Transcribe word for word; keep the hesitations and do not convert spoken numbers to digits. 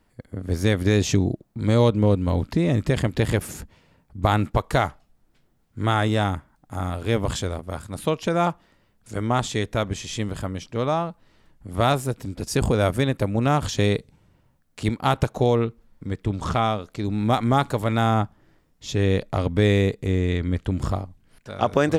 וזה הבדל שהוא מאוד מאוד מהותי. אני אתן לכם תכף בהנפקה מה היה הרווח שלה וההכנסות שלה, ומה שהייתה ב-שישים וחמישה דולר, ואז אתם תצליחו להבין את המונח שכמעט הכל מתומחר, כאילו מה, מה הכוונה שהרבה אה, מתומחר. הפואנטה